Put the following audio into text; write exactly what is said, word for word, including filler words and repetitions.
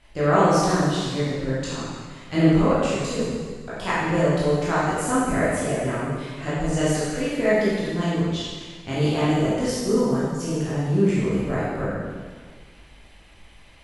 They were all astonished to hear the bird talk, and in poetry too. But Cap'n Bill told Trot that some parrots he had known had possessed a pretty fair gift of language, and he added that this blue one seemed an unusually bright bird.